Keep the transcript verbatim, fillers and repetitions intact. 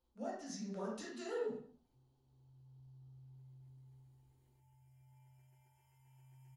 What does he want to do?